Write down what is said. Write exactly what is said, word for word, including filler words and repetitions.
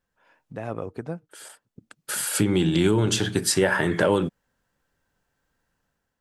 دهب او كده. في مليون شركة سياحة، انت اول